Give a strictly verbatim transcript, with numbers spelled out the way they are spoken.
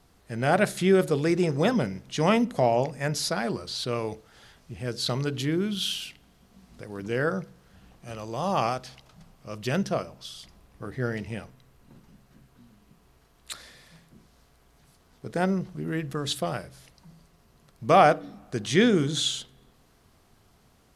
And not a few of the leading women joined Paul and Silas. So you had some of the Jews that were there, and a lot of Gentiles were hearing him. But then we read verse five. But the Jews